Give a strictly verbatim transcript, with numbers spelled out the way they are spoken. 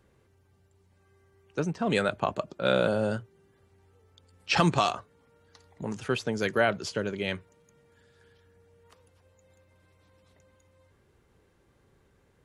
Doesn't tell me on that pop-up. Uh, Champa. One of the first things I grabbed at the start of the game.